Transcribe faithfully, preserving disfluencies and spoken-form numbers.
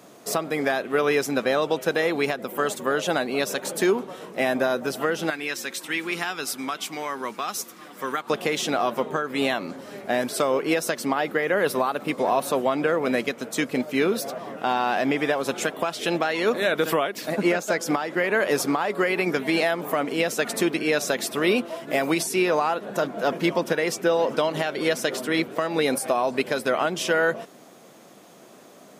Something that really isn't available today. We had the first version on E S X two, and uh, this version on E S X three we have is much more robust for replication of a per V M. And so E S X Migrator is a lot of people also wonder when they get the two confused, uh, and maybe that was a trick question by you. Yeah, that's right. E S X Migrator is migrating the V M from E S X two to E S X three, and we see a lot of, of people today still don't have E S X three firmly installed because they're unsure